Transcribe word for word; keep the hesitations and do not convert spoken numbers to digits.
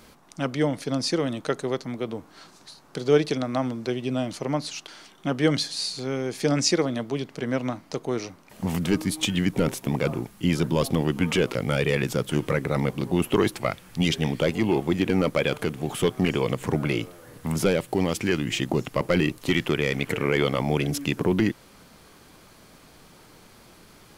объем финансирования, как и в этом году. Предварительно нам доведена информация, что объем финансирования будет примерно такой же. В две тысячи девятнадцатом году из областного бюджета на реализацию программы благоустройства Нижнему Тагилу выделено порядка двухсот миллионов рублей. В заявку на следующий год попали территория микрорайона Муринские пруды,